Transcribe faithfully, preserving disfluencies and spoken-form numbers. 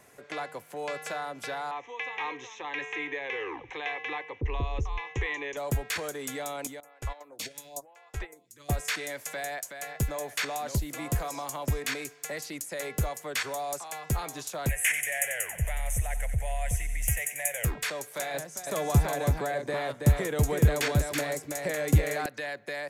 Like a full-time job. I'm just trying to see that uh, clap like applause. Bend it over, put a yawn on the wall. Thick, dark skin, fat, no flaws. She be coming home with me and she take off her drawers. I'm just trying to see that uh, bounce like a ball. She be shaking that uh, so fast, so I had to grab that. Hit her with that one smack. Hell yeah, I dab that.